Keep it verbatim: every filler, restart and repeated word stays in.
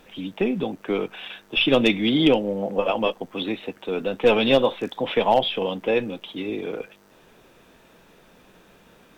activité. Donc, euh, de fil en aiguille, on, voilà, on m'a proposé cette, d'intervenir dans cette conférence sur un thème qui est euh,